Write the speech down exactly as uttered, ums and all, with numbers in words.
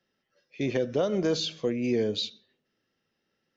He had done this for years.